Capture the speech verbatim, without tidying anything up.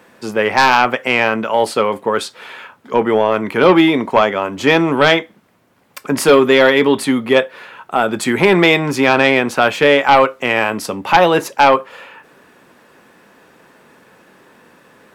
they have, and also, of course, Obi-Wan Kenobi and Qui-Gon Jinn, right? And so they are able to get uh, the two handmaidens, Yane and Sashay, out, and some pilots out.